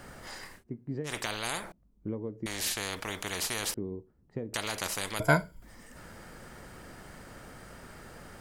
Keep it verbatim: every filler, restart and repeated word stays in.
Ξέρει καλά, λόγω της προϋπηρεσίας του, ξέρει καλά τα θέματα.